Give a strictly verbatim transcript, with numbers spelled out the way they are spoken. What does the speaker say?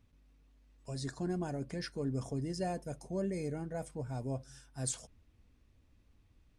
بازیکن مراکش گل به خودی زد و کل ایران رفت رو هوا از خوشحالی.